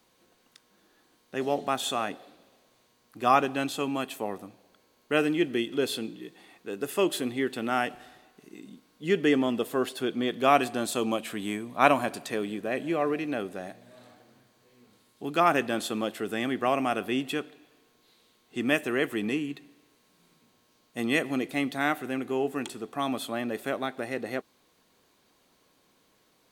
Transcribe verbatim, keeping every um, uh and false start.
They walk by sight. God had done so much for them. Brethren, you'd be, listen, the, the folks in here tonight, you'd be among the first to admit God has done so much for you. I don't have to tell you that. You already know that. Well, God had done so much for them. He brought them out of Egypt. He met their every need. And yet when it came time for them to go over into the promised land, they felt like they had to help.